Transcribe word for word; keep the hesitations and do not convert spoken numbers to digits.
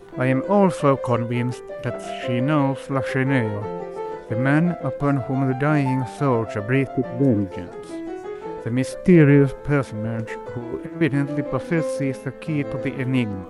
I am also convinced that she knows Lacheneur, the man upon whom the dying soldier breathed vengeance, the mysterious personage who evidently possesses the key to the enigma.